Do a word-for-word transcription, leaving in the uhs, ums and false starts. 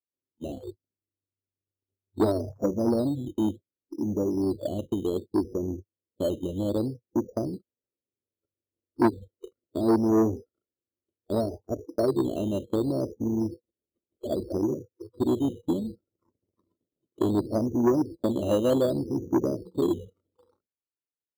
Like, yeah, Sutherland is in the article written by General Bukan ist eine ja, Abteilung einer Firma, die drei Teile produzieren. Und jetzt haben die Jungs von Sutherland sich gedacht, hey,